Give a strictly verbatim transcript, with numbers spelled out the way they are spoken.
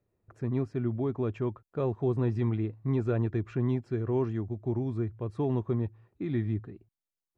Ценился любой клочок колхозной земли, не занятой пшеницей, рожью, кукурузой, подсолнухами или викой.